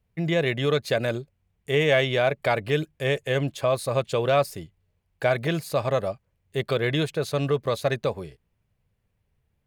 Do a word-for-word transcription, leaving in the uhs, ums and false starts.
All India ରେଡିଓର channel A I R Kargil A M ଛଅ ଶହ ଚଉରାଶି କାର୍ଗିଲ୍ ସହରର ଏକ ରେଡିଓ ଷ୍ଟେସନରୁ ପ୍ରସାରିତ ହୁଏ ।